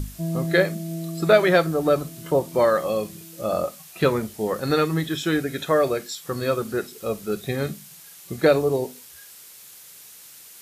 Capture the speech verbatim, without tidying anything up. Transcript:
Okay, so that we have an eleventh and twelfth bar of uh, killing floor. And then let me just show you the guitar licks from the other bits of the tune. We've got a little